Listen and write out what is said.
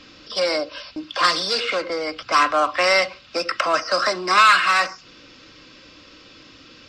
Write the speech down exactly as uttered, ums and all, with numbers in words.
که تهیه شده که در واقع یک پاسخ نه هست